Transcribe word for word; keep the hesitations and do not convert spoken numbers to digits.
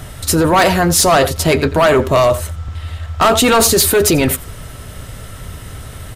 to the right hand side to take the bridle path. Archie lost his footing in